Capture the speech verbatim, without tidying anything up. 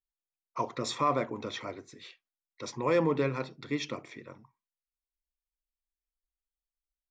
Auch das Fahrwerk unterscheidet sich: Das neue Modell hat Drehstabfedern.